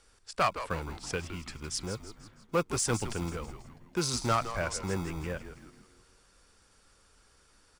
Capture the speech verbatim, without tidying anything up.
"Stop, friend," said he to the smith. "Let the simpleton go. This is not past mending yet."